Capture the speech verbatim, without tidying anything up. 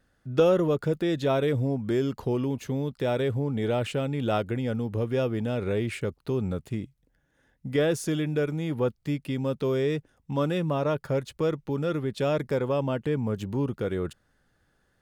દર વખતે જ્યારે હું બિલ ખોલું છું ત્યારે હું નિરાશાની લાગણી અનુભવ્યા વિના રહી શકતો નથી. ગેસ સિલિન્ડરની વધતી કિંમતોએ મને મારા ખર્ચ પર પુનર્વિચાર કરવા માટે મજબૂર કર્યો છે.